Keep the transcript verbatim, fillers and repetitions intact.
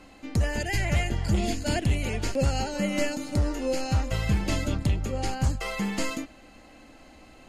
dareenku qariibaya